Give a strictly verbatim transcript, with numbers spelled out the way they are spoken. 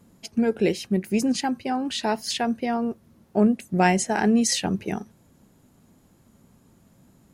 Nicht möglich mit Wiesenchampignon, Schafschampignon und weißer Anis-Champignon.